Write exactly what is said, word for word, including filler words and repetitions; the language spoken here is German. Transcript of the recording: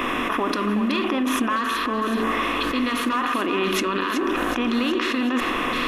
Foto mit dem Smartphone in der Smartphone-Edition an. Den Link findest